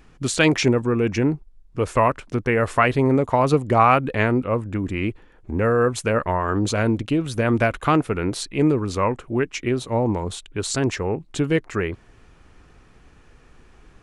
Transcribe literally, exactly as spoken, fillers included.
The sanction of religion, the thought that they are fighting in the cause of God and of duty, nerves their arms and gives them that confidence in the result which is almost essential to victory.